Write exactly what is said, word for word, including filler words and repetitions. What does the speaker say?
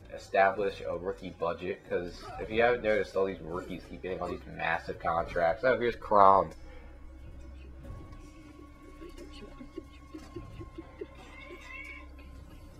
establish a rookie budget, because if you haven't noticed, all these rookies keep getting all these massive contracts. Oh, here's Crom.